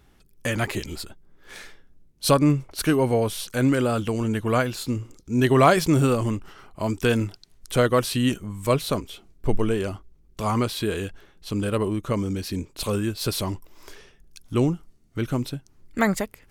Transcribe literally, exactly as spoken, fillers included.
anerkendelse. Sådan skriver vores anmelder Lone Nikolajsen. Nikolajsen hedder hun, om den, tør jeg godt sige, voldsomt populære dramaserie, som netop er udkommet med sin tredje sæson. Lone, velkommen til. Mange tak.